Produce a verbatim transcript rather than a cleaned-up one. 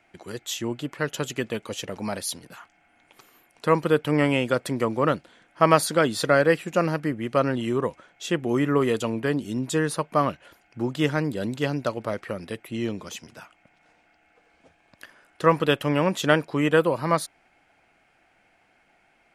미국의 지옥이 펼쳐지게 될 것이라고 말했습니다. 트럼프 대통령의 이 같은 경고는 하마스가 이스라엘의 휴전합의 위반을 이유로 십오일로 예정된 인질 석방을 무기한 연기한다고 발표한 데 뒤이은 것입니다. 트럼프 대통령은 지난 구일에도 하마스